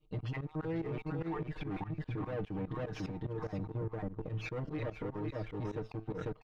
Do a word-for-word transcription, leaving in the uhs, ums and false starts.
In January eighteen forty-three, he graduated, graduated in Saint Laurent, and shortly after, he set to work.